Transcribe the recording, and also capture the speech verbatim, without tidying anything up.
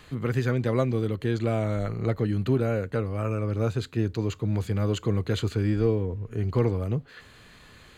Precisamente hablando de lo que es la, la coyuntura, claro, ahora la verdad es que todos conmocionados con lo que ha sucedido en Córdoba, ¿no?